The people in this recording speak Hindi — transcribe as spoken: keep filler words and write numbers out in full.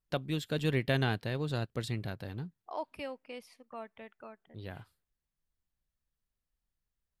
तब भी उसका जो रिटर्न आता है वो सात परसेंट आता है ना। Okay okay, got it got it. या